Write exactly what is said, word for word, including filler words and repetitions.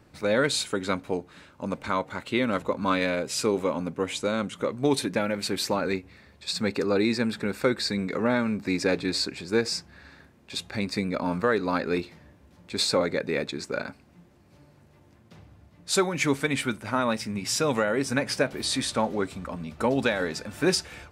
layers, for example on the power pack here, and I've got my uh, silver on the brush there. I'm just got I've mortared it down ever so slightly just to make it a lot easier. I'm just going to be focusing around these edges such as this, just painting it on very lightly just so I get the edges there. So once you're finished with highlighting the silver areas, the next step is to start working on the gold areas, and for this